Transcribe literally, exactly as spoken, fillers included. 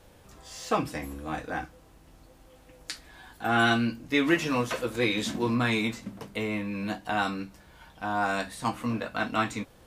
Something like that. Um, the originals of these were made in um, uh, some from nineteen